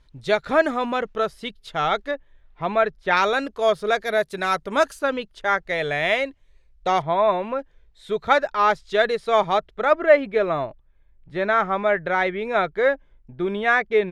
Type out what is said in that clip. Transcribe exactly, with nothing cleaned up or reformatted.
जखन हमर प्रशिक्षक हमर चालन कौशलक रचनात्मक समीक्षा कयलनि तऽ हम सुखद आश्चर्यसँ हतप्रभ रहि गेलहुँ, जेना हमर ड्राइविंगक दुनियाँके